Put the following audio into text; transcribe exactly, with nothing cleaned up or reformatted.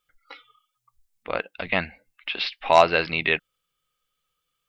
But again, just pause as needed.